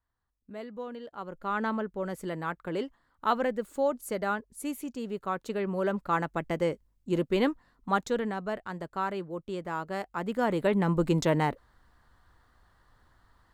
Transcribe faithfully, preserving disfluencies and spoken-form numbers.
மெல்போர்னில் அவர் காணாமல் போன சில நாட்களில் அவரது ஃபோர்டு செடான் சிசிடிவி காட்சிகள் மூலம் காணப்பட்டது, இருப்பினும் மற்றொரு நபர் அந்த காரை ஓட்டியதாக அதிகாரிகள் நம்புகின்றனர்.